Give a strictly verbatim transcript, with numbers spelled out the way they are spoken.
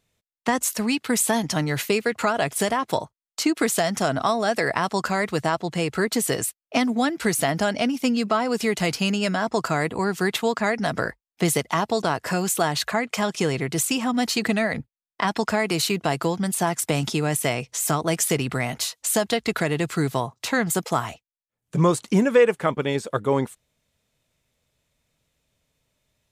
That's three percent on your favorite products at Apple, two percent on all other Apple Card with Apple Pay purchases, and one percent on anything you buy with your titanium Apple Card or virtual card number. Visit apple.co slash card calculator to see how much you can earn. Apple Card issued by Goldman Sachs Bank U S A, Salt Lake City branch. Subject to credit approval. Terms apply. The most innovative companies are going